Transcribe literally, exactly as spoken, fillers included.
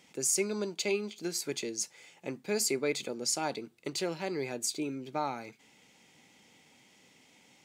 The signalman changed the switches, and Percy waited on the siding until Henry had steamed by.